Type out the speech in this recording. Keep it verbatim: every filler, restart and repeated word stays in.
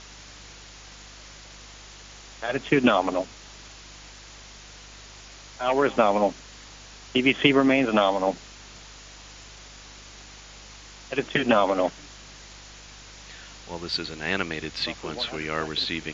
Attitude nominal. Power is nominal. P V C remains nominal. Attitude nominal. Well, this is an animated sequence. We are receiving